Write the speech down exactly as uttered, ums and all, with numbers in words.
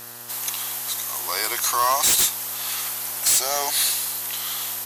Just going to lay it across, like so.